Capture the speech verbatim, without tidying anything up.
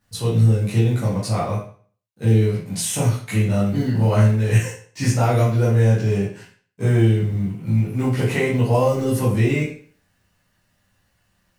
jeg tror, den hedder En kælling kommer tager dig. Øh, så griner han, mm. hvor han, øh, de snakker om det der med, at øh, nu er plakaten røget ned for væg.